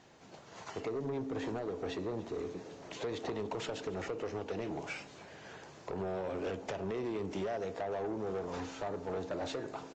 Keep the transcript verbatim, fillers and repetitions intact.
Me quedé muy impresionado, presidente. Ustedes tienen cosas que nosotros no tenemos, como el carnet de identidad de cada uno de los árboles de la selva.